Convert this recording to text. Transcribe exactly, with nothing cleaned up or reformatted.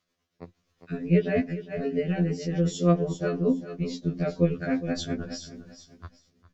Agirrek galdera deserosoa bota du piztutako elkartasunaz.